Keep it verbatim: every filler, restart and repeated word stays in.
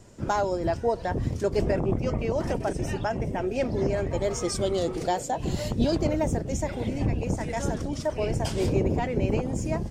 pago de la cuota, lo que permitió que otros participantes también pudieran tener ese sueño de tu casa, y hoy tenés la certeza jurídica que esa casa tuya podés dejar en herencia